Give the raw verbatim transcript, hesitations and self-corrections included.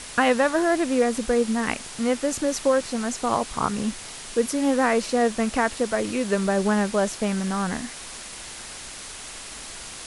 I have ever heard of you as a brave knight, and if this misfortune must fall upon me, would sooner that I should have been captured by you than by one of less fame and honor.